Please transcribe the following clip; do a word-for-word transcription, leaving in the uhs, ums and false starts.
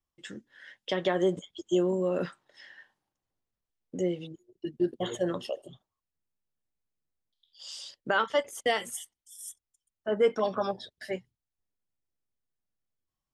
tout, qui regardait des vidéos, heu, des vidéos de d'autres personnes, en fait. Bah, en fait, ça ç ç ça dépend comment tu le fais.